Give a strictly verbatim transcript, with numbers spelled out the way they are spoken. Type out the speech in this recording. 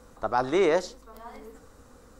طبعا ليش؟